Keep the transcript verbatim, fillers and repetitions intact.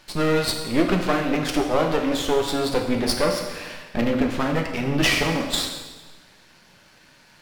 Listeners, you can find links to all the resources that we discuss, and you can find it in the show notes.